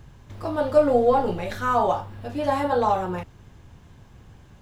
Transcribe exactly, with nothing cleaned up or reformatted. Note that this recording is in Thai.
ก็มันก็รู้ว่าหนูไม่เข้าอ่ะแล้วพี่จะให้มันรอทำไม